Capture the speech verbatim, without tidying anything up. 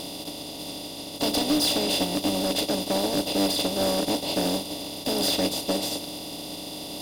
A demonstration in which a bull appears to roar uphill illustrates this.